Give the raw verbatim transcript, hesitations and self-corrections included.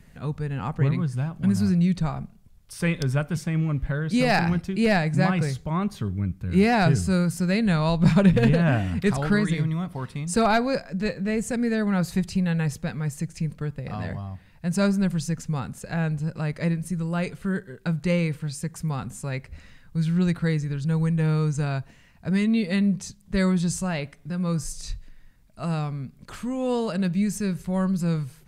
open and operating. Where was that one? And this at? was in Utah. Same, is that the same one Paris yeah, went to? Yeah, exactly. My sponsor went there. Yeah, too. so so they know all about it. Yeah, it's How old crazy. Were you when you went? fourteen. So I would. Th they sent me there when I was fifteen, and I spent my sixteenth birthday in oh, there. Wow. And so I was in there for six months, and like I didn't see the light for of day for six months. Like it was really crazy. There's no windows. Uh, I mean, and there was just like the most um, cruel and abusive forms of